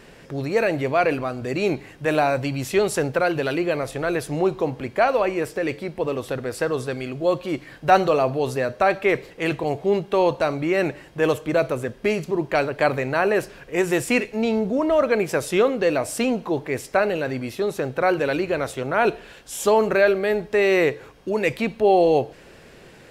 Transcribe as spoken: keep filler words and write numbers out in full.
pudieran llevar el banderín de la división central de la Liga Nacional es muy complicado. Ahí está el equipo de los Cerveceros de Milwaukee dando la voz de ataque, el conjunto también de los Piratas de Pittsburgh, Cardenales, es decir, ninguna organización de las cinco que están en la división central de la Liga Nacional son realmente un equipo